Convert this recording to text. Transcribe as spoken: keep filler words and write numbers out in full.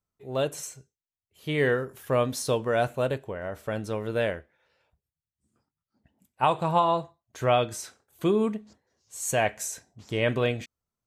let's hear from Sober Athletic Wear, our friends over there. Alcohol, drugs, food, sex, gambling,